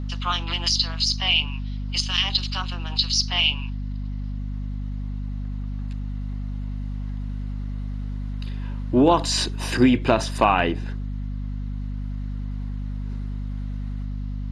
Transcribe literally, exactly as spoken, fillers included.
The Prime Minister of Spain is the head of government of Spain. What's three plus five?